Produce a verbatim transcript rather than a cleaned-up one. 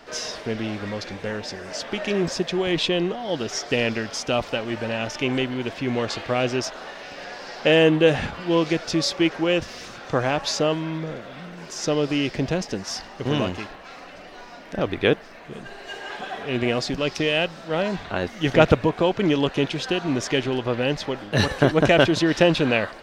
Maybe the most embarrassing speaking situation, all the standard stuff that we've been asking, maybe with a few more surprises. And uh, we'll get to speak with perhaps some some of the contestants, if mm. we're lucky. That would be good. good. Anything else you'd like to add, Ryan? I You've got the book open. You look interested in the schedule of events. What, what, what captures your attention there?